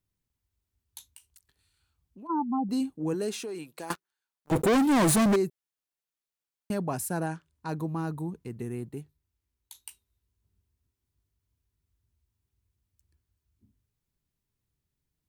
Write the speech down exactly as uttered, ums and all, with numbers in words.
Nwaamadi Wole Soyinka bụkwa onye ọzọ na-eti ihe gbasara agụmagụ ederede.